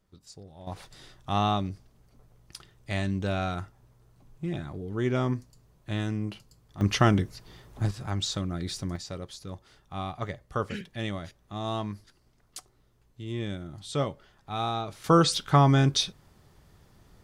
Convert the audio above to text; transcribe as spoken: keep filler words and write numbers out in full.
It's a little off. Um, and uh, yeah, we'll read them. And I'm trying to. I, I'm so not used to my setup still. Uh, okay, perfect. Anyway, um, yeah. So uh, first comment.